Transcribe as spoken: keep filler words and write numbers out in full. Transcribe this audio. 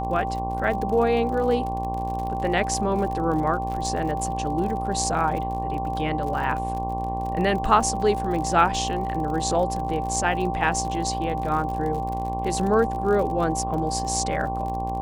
"What?" cried the boy angrily. But the next moment the remark presented such a ludicrous side that he began to laugh. And then, possibly from exhaustion and the result of the exciting passages he had gone through, his mirth grew at once almost hysterical.